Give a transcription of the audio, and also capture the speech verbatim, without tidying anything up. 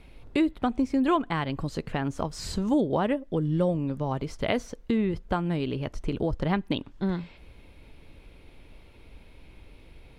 Utmattningssyndrom är en konsekvens av svår och långvarig stress utan möjlighet till återhämtning. Mm.